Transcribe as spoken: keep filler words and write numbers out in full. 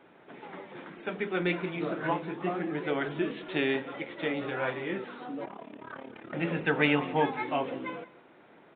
Some people are making use of lots of different resources to exchange their ideas. And this is the real hub of